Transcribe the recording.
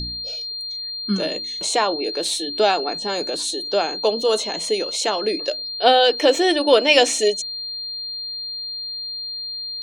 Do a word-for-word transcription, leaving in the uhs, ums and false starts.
对，下午有个时段，晚上有个时段，工作起来是有效率的。呃，可是如果那个时